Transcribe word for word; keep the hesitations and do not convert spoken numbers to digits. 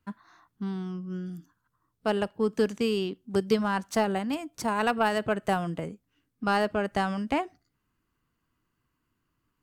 హ్మ్, వాళ్ళ కూతురిది బుద్ధి మార్చాలని చాలా బాధపడతా ఉంటుంది. బాధపడతా ఉంటే